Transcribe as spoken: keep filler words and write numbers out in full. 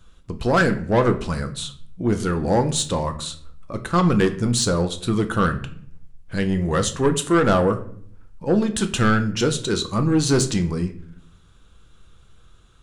The pliant water plants, with their long stalks, accommodate themselves to the current, hanging westwards for an hour, only to turn just as unresistingly